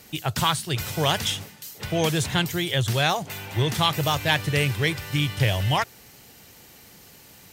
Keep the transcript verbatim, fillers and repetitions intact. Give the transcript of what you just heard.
a costly crutch for this country as well? We'll talk about that today in great detail. Mark